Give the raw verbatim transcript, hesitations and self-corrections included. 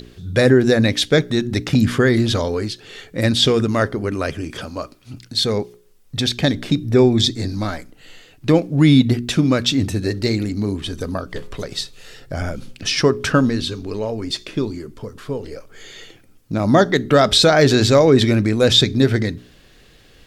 better than expected, the key phrase always, and so the market would likely come up. So just kind of keep those in mind. Don't read too much into the daily moves of the marketplace. Uh, short-termism will always kill your portfolio. Now, market drop size is always going to be less significant